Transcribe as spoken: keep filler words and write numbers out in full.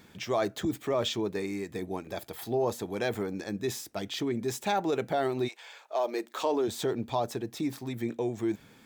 dry toothbrush, or they, they wouldn't have to floss or whatever. And, and this, by chewing this tablet, apparently um, it colors certain parts of the teeth, leaving over